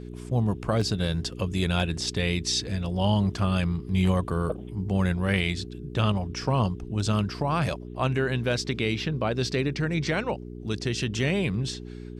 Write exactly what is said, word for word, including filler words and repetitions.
former president of the United States and a longtime New Yorker, born and raised, Donald Trump, was on trial under investigation by the state attorney general. Letitia James